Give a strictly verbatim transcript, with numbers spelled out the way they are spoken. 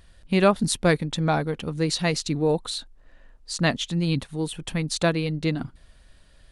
He had often spoken to Margaret of these hasty walks, snatched in the intervals between study and dinner.